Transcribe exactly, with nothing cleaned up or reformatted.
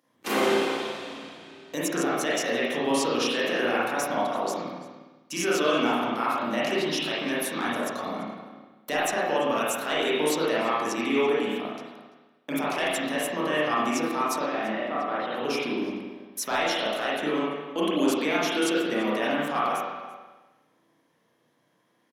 Insgesamt sechs Elektrobusse bestellt der Landkreis Nordhausen. Diese sollen nach und nach im ländlichen Streckennetz zum Einsatz kommen. Derzeit wurden bereits drei E-Busse der Marke Sileo geliefert. Im Vergleich zum Testmodell haben diese Fahrzeuge eine etwas weichere Stuhlung, zwei statt drei Türen und U S B-Anschlüsse für den modernen Fahrgast.